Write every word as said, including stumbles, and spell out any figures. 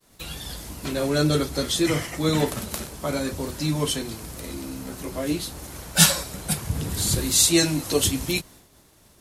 inaugurando los terceros Juegos Paradeportivos en, en nuestro país, seiscientos y pico